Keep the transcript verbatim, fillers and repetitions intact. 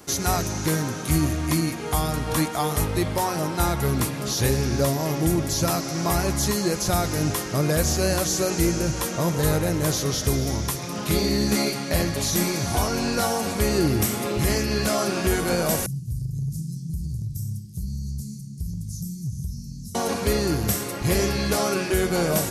Snakken giv I aldrig, aldrig bøjer nakken. Selvom utakt meget tid er takken. Og Lasse er så lille, og verden er så stor. Giv I altid holder ved, held og lykke og ved, held og lykke og